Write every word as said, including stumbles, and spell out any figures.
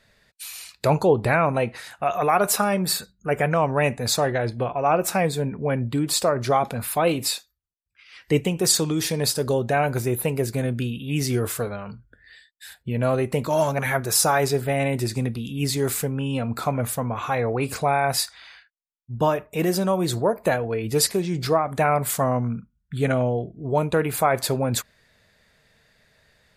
don't go down. Like a, a lot of times, like I know I'm ranting, sorry guys, but a lot of times when, when dudes start dropping fights, they think the solution is to go down because they think it's going to be easier for them. You know, they think, oh, I'm going to have the size advantage. It's going to be easier for me. I'm coming from a higher weight class. But it doesn't always work that way. Just because you drop down from, you know, one thirty-five to one twenty.